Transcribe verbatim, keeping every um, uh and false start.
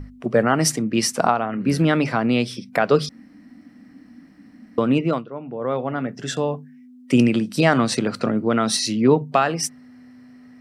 που περνάνε στην πίστα. Άρα, αν μπεις μια μηχανή έχει εκατό χιλιάδες, τον ίδιο τρόπο μπορώ εγώ να μετρήσω την ηλικία ενός ηλεκτρονικού ενός σι σι γιου πάλι